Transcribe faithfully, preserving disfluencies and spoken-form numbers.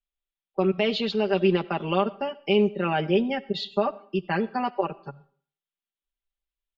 Quan veges la gavina per l'horta, entra a la llenya, fes foc i tanca la porta.